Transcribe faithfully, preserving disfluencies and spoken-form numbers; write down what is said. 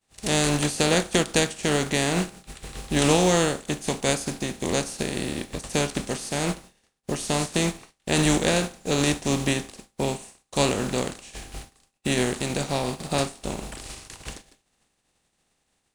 and you select your texture again. You lower its opacity to, let's say, thirty percent or something, and you add a little bit of color dodge here in the half tone.